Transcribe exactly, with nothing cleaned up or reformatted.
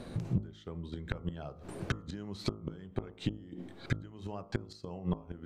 deixamos encaminhado. Pedimos também para que pedimos uma atenção na revisão